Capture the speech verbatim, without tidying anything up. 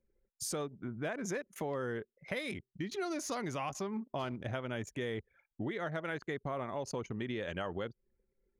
So that is it for, hey, did you know this song is awesome on Have a Nice Gay? We are Have a Nice Gay Pod on all social media and our website.